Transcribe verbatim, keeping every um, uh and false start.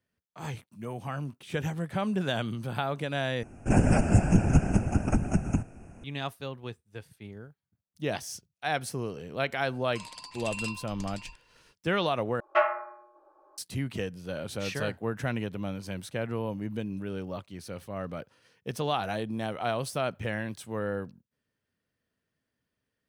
I no harm should ever come to them. How can I? You now filled with the fear? Yes, absolutely. Like, I like love them so much. They're a lot of work. It's two kids, though, so it's sure. like we're trying to get them on the same schedule, and we've been really lucky so far, but it's a lot. I never. I always thought parents were